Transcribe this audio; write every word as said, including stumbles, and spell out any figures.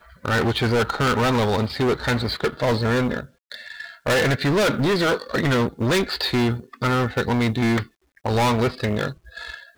right, which is our current run level, and see what kinds of script files are in there. All right, and if you look, these are, you know, links to, I don't know if I, let me do a long listing there.